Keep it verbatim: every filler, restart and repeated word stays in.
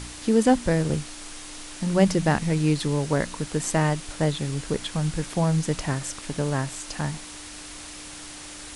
She was up early, and went about her usual work with the sad pleasure with which one performs a task for the last time.